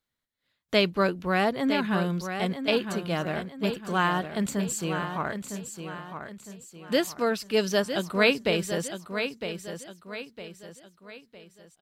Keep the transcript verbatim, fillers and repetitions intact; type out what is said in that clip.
They broke bread in their homes and ate together with glad and sincere hearts. This verse gives us a great basis, a great basis, a great basis, a great basis.